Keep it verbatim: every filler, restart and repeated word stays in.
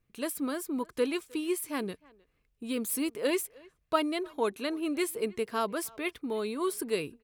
ہوٹلس منٛز مختلف فیس ہٮ۪نہٕ، ییٚمہ سۭتۍ أسۍ پنٛنین ہوٹلن ہنٛدس انتخابس پٮ۪ٹھ مایوس گٔیہ۔